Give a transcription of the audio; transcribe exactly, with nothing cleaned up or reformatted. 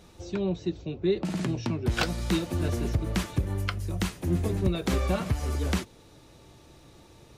Si on s'est trompé, on change de sens et hop, là ça se retrouve. D'accord ? Une fois qu'on a fait ça, c'est bien.